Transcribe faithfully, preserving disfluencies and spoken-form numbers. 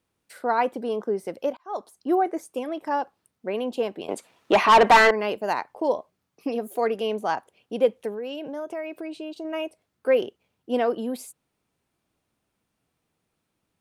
Try to be inclusive. It helps. You are the Stanley Cup reigning champions. You had a banner night for that. Cool. You have forty games left. You did three military appreciation nights. Great. You know, you